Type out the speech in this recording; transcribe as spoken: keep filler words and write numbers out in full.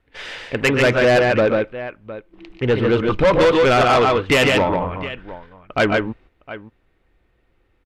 and things, things like, like that, that, but, that, but you know, so with Paul Goldschmidt, I, I was dead, dead wrong. Dead wrong. I, I, I